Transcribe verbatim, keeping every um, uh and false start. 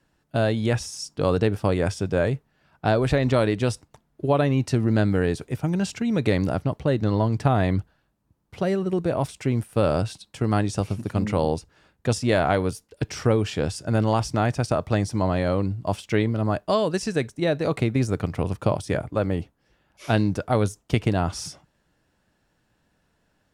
uh, yes, or the day before yesterday, uh, which I enjoyed. It just, what I need to remember is, if I'm going to stream a game that I've not played in a long time, play a little bit off stream first to remind yourself of the controls. Because, yeah, I was atrocious. And then last night I started playing some on my own off stream. And I'm like, oh, this is... Ex yeah, okay, these are the controls, of course. Yeah, let me... And I was kicking ass.